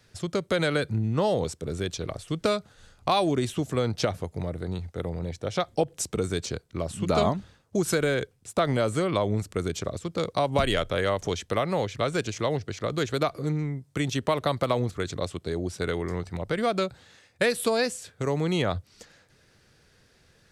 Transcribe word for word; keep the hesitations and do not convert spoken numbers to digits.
P N L nouăsprezece la sută, AUR îi suflă în ceafă, cum ar veni pe românește așa, optsprezece la sută, da. U S R stagnează la unsprezece la sută, a variat, a fost și pe la nouă, și la zece, și la unsprezece, și la doisprezece, dar în principal cam pe la unsprezece la sută e U S R-ul în ultima perioadă. S O S România